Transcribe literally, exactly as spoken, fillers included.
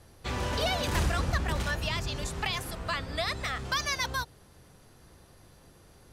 E aí, tá pronta pra uma viagem no Expresso Banana? Banana Bom!